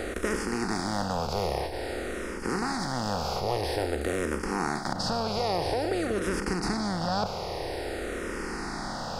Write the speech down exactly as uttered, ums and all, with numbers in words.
One seven day. So yeah, homie will just continue, yep.